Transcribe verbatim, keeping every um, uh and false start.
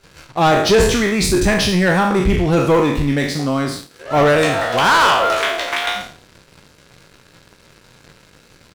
Uh, just to release the tension here, how many people have voted? Can you make some noise already? Wow.